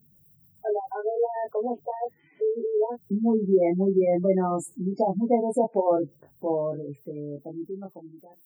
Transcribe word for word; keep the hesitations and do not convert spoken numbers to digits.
Hola, Pamela, ¿cómo estás? Muy bien, muy bien. Bueno, muchas, muchas gracias por, por este, permitirnos comunicar.